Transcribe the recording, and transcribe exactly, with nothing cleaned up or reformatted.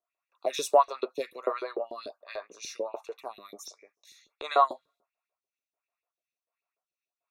I just want them to pick whatever they want and just show off their talents. And, you know,